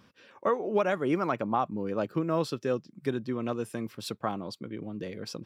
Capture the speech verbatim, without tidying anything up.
or whatever, even like a mob movie. Like, who knows if they're gonna do another thing for Sopranos maybe one day or something.